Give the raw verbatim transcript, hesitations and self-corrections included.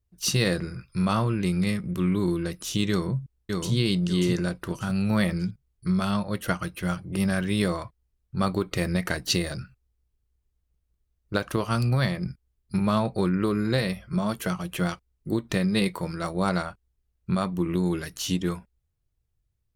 acel ma olinge blue lacido tye i dye latuk angwen ma ocwak ocwak gin aryo ma gutene kacel. Latuk angwen ma olule ma ocwak ocwak gutene i kom lawala ma blue lacido.